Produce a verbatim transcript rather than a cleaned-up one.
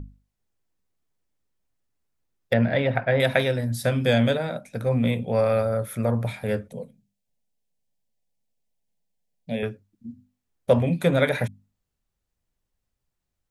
يعني أي ح- أي حاجة الإنسان بيعملها تلاقيهم إيه وفي الأربع حاجات دول. إيه. طب ممكن نراجع.